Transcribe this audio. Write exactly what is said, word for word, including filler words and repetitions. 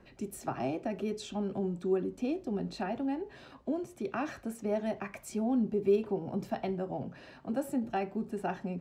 Die zwei, da geht es schon um Dualität, um Entscheidungen. Und die acht, das wäre Aktion, Bewegung und Veränderung. Und das sind drei gute Sachen